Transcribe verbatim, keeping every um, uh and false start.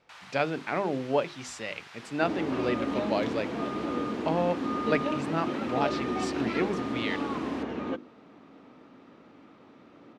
Doesn't I don't know what he's saying. It's nothing related to football. He's like, "Oh," like he's not watching the screen. It was weird.